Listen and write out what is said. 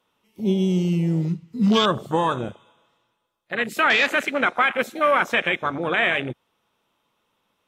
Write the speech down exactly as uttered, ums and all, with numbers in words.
E uma foda. Era de só essa segunda parte, o senhor acerta aí com a mula, é aí no...